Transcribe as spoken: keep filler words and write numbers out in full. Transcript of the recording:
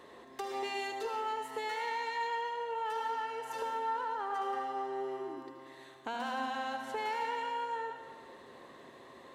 It was there I found. I